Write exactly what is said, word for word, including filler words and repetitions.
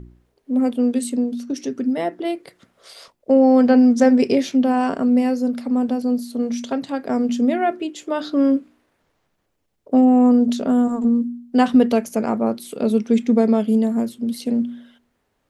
Machen halt so 'n bisschen Frühstück mit Meerblick. Und dann, wenn wir eh schon da am Meer sind, kann man da sonst so 'n Strandtag am Jumeirah Beach machen. Und, ähm, nachmittags dann aber z also durch Dubai Marina halt so 'n bisschen